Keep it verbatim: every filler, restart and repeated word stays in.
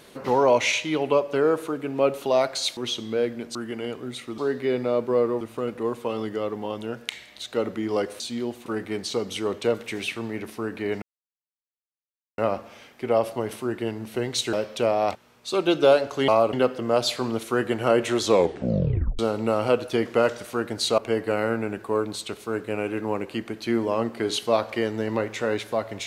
Door all shield up there, friggin' mud flax for some magnets, friggin' antlers for the friggin' uh, brought over the front door, finally got them on there. It's gotta be like seal friggin' sub-zero temperatures for me to friggin' uh, get off my friggin' Finkster. But, uh, so I did that and cleaned, uh, cleaned up the mess from the friggin' Hydrozoa. And uh, had to take back the friggin' saw pig iron in accordance to friggin' I didn't want to keep it too long because fucking they might try fucking